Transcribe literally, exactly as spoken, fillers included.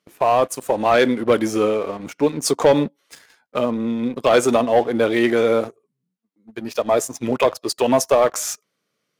Gefahr zu vermeiden, über diese ähm, Stunden zu kommen. Ähm, reise dann auch in der Regel, bin ich da meistens montags bis donnerstags